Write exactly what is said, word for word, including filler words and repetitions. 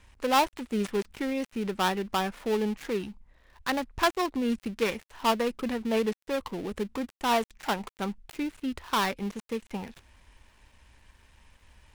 The last of these was curiously divided by a fallen tree, and it puzzled me to guess how they could have made a circle with a good-sized trunk some two feet high intersecting it.